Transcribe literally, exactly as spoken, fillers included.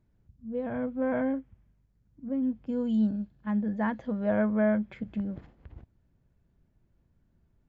wherever when going, and that wherever to do.